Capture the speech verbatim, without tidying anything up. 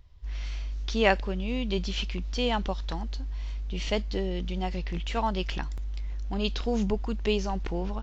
qui a connu des difficultés importantes du fait d'une agriculture en déclin. On y trouve beaucoup de paysans pauvres